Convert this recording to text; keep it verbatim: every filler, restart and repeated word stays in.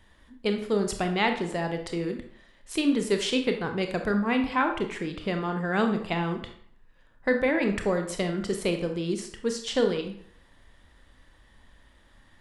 Influenced by Madge's attitude, seemed as if she could not make up her mind how to treat him on her own account. Her bearing towards him, to say the least, was chilly.